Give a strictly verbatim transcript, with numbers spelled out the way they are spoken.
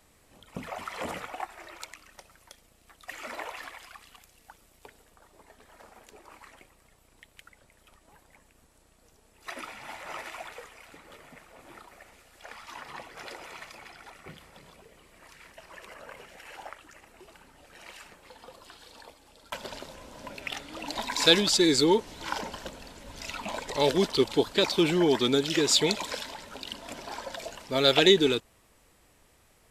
Salut, c'est Ezo, en route pour quatre jours de navigation dans la vallée de la